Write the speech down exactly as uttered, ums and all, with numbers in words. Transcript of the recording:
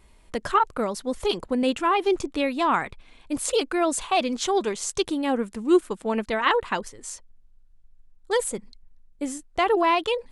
The cop girls will think when they drive into their yard and see a girl's head and shoulders sticking out of the roof of one of their outhouses. Listen, is that a wagon?